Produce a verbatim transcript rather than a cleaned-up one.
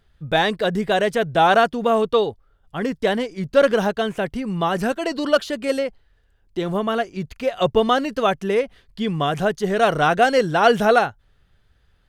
Bank अधिकाऱ्याच्या दारात उभा होतो आणि त्याने इतर ग्राहकांसाठी माझ्याकडे दुर्लक्ष केले तेव्हा मला इतके अपमानित वाटले की माझा चेहरा रागाने लाल झाला.